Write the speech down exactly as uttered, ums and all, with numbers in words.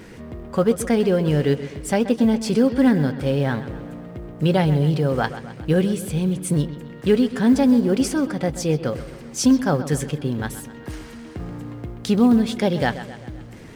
個別化医療による最適な治療プランの提案。未来の医療はより精密に、より患者に寄り添う形へと進化を続けています。希望の光が